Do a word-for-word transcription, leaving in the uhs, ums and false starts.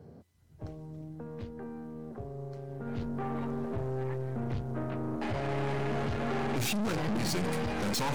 If you like music that's off